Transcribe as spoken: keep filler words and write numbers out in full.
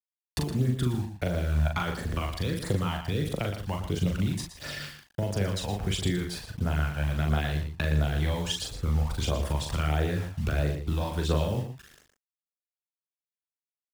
tot nu toe uh, uitgebracht heeft, gemaakt heeft, uitgebracht dus nog niet. Want hij had ze opgestuurd naar, uh, naar mij en naar Joost. We mochten ze alvast draaien bij Love Is All.